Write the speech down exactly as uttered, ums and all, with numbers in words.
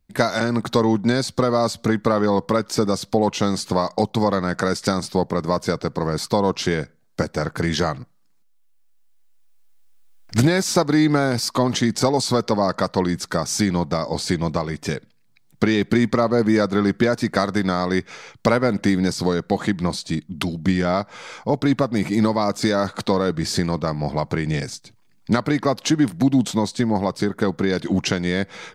ká en, ktorú dnes pre vás pripravil predseda spoločenstva Otvorené kresťanstvo pre dvadsiate prvé storočie Peter Kryžan. Dnes sa v Ríme skončí celosvetová katolícka synoda o synodalite. Pri jej príprave vyjadrili piati kardináli preventívne svoje pochybnosti dúbia o prípadných inováciách, ktoré by synoda mohla priniesť. Napríklad, či by v budúcnosti mohla cirkev prijať učenie,